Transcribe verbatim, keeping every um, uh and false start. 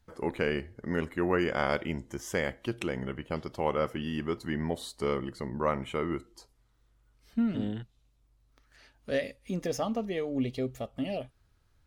okej, okay, Milky Way är inte säkert längre. Vi kan inte ta det här för givet. Vi måste liksom branscha ut. Hmm. Mm. Det är intressant att vi har olika uppfattningar.